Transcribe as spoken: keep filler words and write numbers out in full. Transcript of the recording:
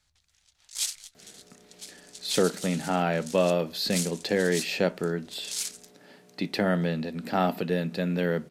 Circling high above Singletary shepherds, determined and confident in their